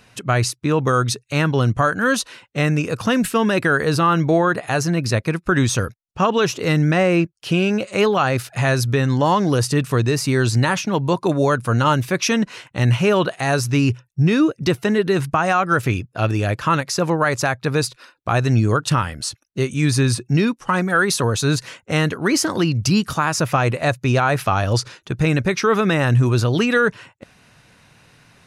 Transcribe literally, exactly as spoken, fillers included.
by Spielberg's Amblin Partners, and the acclaimed filmmaker is on board as an executive producer. Published in May, King, A Life has been longlisted for this year's National Book Award for Nonfiction and hailed as the new definitive biography of the iconic civil rights activist by the New York Times. It uses new primary sources and recently declassified F B I files to paint a picture of a man who was a leader